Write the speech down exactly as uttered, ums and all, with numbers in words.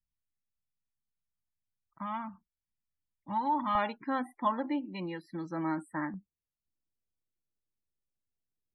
Aa, oo, harika. Sporla da ilgileniyorsun o zaman sen.